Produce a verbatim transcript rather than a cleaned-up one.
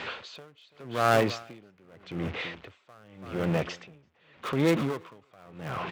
Search the Rise Theater directory to find your next team. Create your profile now.